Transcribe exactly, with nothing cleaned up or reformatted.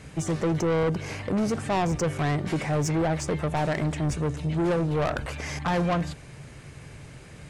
that they did. Music Fall is different because we actually provide our interns with real work. I want